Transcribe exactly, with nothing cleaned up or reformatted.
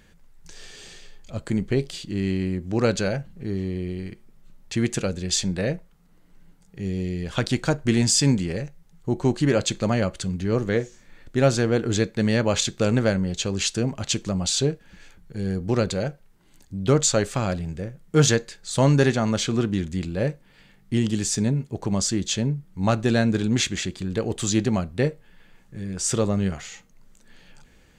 Akın İpek e, buraca e, Twitter adresinde e, hakikat bilinsin diye hukuki bir açıklama yaptım diyor ve biraz evvel özetlemeye, başlıklarını vermeye çalıştığım açıklaması e, buraca dört sayfa halinde özet, son derece anlaşılır bir dille ilgilisinin okuması için maddelendirilmiş bir şekilde otuz yedi madde e, sıralanıyor.